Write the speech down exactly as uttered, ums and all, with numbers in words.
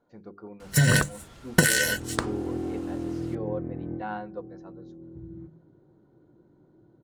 Siento que uno está como súper en la sesión, meditando, pensando en su